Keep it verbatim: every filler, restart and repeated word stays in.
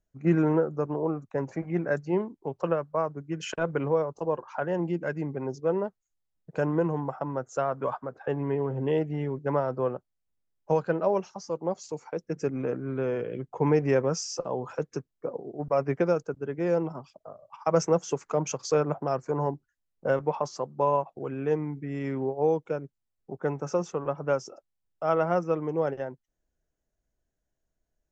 جيل نقدر نقول كان في جيل قديم وطلع بعده جيل شاب اللي هو يعتبر حاليا جيل قديم بالنسبة لنا. كان منهم محمد سعد وأحمد حلمي وهنيدي والجماعة دول. هو كان الأول حصر نفسه في حتة ال ال الكوميديا بس، أو حتة، وبعد كده تدريجيا حبس نفسه في كام شخصية اللي احنا عارفينهم، آه، بوحة الصباح واللمبي وعوكل، وكان تسلسل الأحداث على هذا المنوال يعني.